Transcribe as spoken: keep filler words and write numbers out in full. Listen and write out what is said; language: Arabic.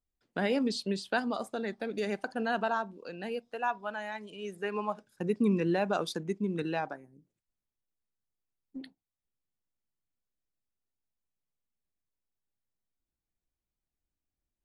ما هي مش مش فاهمه اصلا هي بتعمل ايه، هي فاكره ان انا بلعب، ان هي بتلعب، وانا يعني ايه، ازاي ماما خدتني من اللعبه او شدتني من اللعبه يعني.